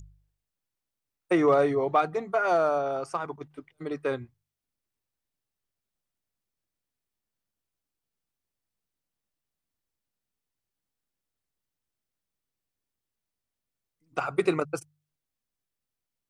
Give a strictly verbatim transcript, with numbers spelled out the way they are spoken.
ايوه ايوه، وبعدين بقى صاحبي كنت بتعمل ايه تاني؟ انت حبيت المدرسه؟